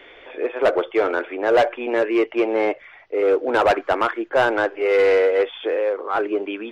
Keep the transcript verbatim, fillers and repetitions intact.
esa es la cuestión. Al final aquí nadie tiene eh, una varita mágica, nadie es eh, alguien divino